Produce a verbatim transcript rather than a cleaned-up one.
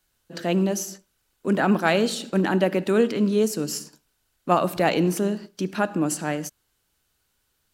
Bedrängnis und am Reich und an der Geduld in Jesus war auf der Insel, die Patmos heißt.